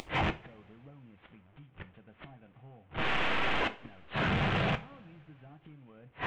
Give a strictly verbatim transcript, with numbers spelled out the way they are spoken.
echoed erroneously deep into the silent hall. No, I'll use the Zarkian word